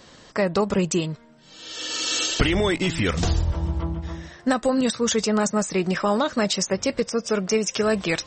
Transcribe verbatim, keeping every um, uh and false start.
Добрый день. Прямой эфир. Напомню, слушайте нас на средних волнах на частоте пятьсот сорок девять килогерц.